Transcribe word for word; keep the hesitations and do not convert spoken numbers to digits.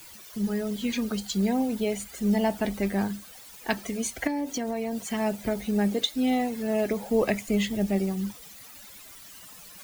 Moją dzisiejszą gościnią jest Nela Partega, aktywistka działająca proklimatycznie w ruchu Extinction Rebellion.